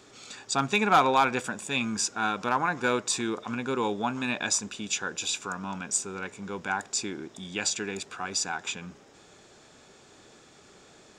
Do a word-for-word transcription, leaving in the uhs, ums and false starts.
So I'm thinking about a lot of different things, uh, but I want to go to, I'm going to go to a one minute S and P chart just for a moment so that I can go back to yesterday's price action.